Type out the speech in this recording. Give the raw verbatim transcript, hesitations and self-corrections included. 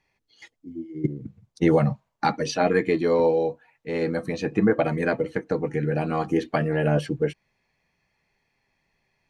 Y, y bueno, a pesar de que yo eh, me fui en septiembre, para mí era perfecto porque el verano aquí español era súper